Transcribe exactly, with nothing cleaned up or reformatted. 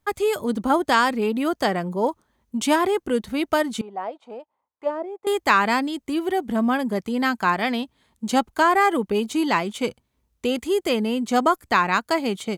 તેમાંથી ઉદ્ભવતા રેડિયો તરંગો જ્યારે પૃથ્વી પર ઝીલાય છે ત્યારે તે તારાની તીવ્ર ભ્રમણગતિના કારણે ઝબકારા રૂપે ઝીલાય છે તેથી તેને ઝબકતારા કહે છે.